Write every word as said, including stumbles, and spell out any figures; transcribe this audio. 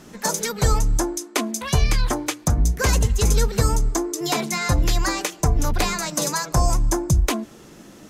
Люблю, гладить их люблю, нежно обнимать, ну прямо не могу.